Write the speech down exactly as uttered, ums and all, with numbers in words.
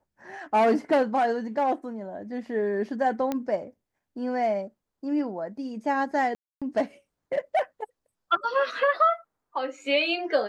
哦，我告不好意思，我就告诉你了，就是是在东北，因为因为我弟家在东北。好谐音梗